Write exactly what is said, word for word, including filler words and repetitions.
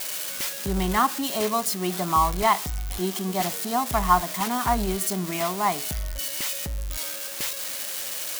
You may not be able to read them all yet, but you can get a feel for how the kana are used in real life.